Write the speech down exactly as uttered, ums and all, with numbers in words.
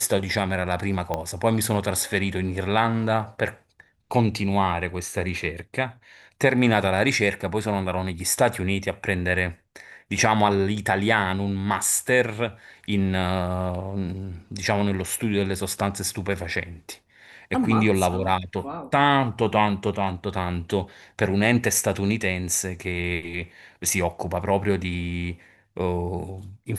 Questa, diciamo, era la prima cosa. Poi mi sono trasferito in Irlanda per continuare questa ricerca. Terminata la ricerca, poi sono andato negli Stati Uniti a prendere, diciamo, all'italiano un master in, eh, diciamo, nello studio delle sostanze stupefacenti. E quindi ho Ammazza, lavorato wow. tanto, tanto, tanto, tanto per un ente statunitense che si occupa proprio di oh,